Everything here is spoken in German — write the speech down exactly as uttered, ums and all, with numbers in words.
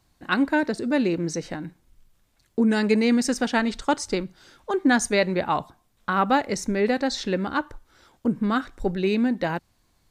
Anker, das Überleben sichern. Unangenehm ist es wahrscheinlich trotzdem und nass werden wir auch. Aber es mildert das Schlimme ab und macht Probleme dadurch